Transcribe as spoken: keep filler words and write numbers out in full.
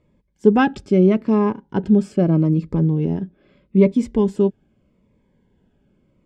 Zobaczcie, jaka atmosfera na nich panuje, w jaki sposób